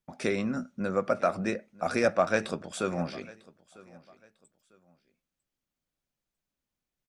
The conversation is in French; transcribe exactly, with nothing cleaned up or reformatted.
Kane ne va pas tarder à réapparaître pour se venger.